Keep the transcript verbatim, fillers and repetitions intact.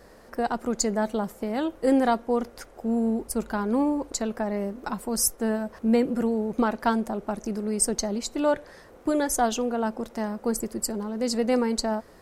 că a procedat la fel în raport cu Țurcanu, cel care a fost membru marcant al Partidului Socialiștilor, până să ajungă la Curtea Constituțională. Deci vedem aici